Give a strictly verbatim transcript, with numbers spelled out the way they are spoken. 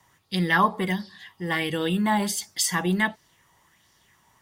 En la ópera, la heroína es Sabina Palacio.